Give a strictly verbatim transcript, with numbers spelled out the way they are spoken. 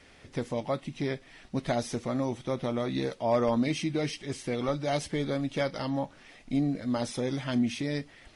اتفاقاتی که متاسفانه افتاد، حالا یه آرامشی داشت، استقلال دست پیدا میکرد، اما این مسائل همیشه